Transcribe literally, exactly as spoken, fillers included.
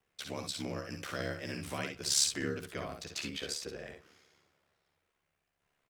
once more in prayer and invite the Spirit of God to teach us today.